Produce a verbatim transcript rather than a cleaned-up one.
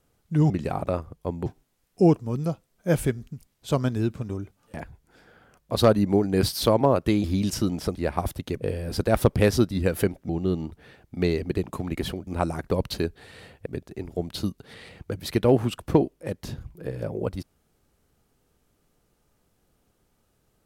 nu milliarder om otte måneder af femten, som er nede på nul. Ja. Og så er de i mål næste sommer, og det er hele tiden, som de har haft igennem. Så derfor passede de her femten måneder med, med den kommunikation, den har lagt op til med en rumtid. Men vi skal dog huske på, at øh, over de